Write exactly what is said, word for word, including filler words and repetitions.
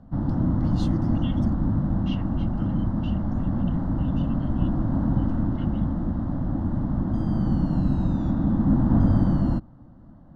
必须得有这个。